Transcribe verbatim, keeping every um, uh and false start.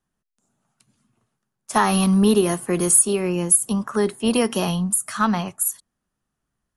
Tie-in media for this series include video games, comics,